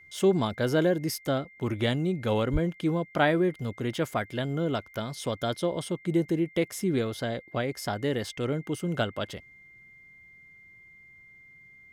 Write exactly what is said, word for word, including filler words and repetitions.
So म्हाका जाल्यार दिसता, भुरग्यांनी गव्हर्मेंट किंवा प्रायव्हेट नोकरेच्या फाटल्यान न लागतां स्वताचो असो कितें तरी टॅक्सी वेवसाय वा एक सादें रेस्टॉरंट पसून घालपाचें.